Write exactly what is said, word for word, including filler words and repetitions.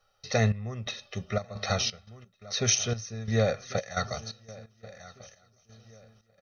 Deinen Mund, du Plappertasche, zischte Silvia verärgert.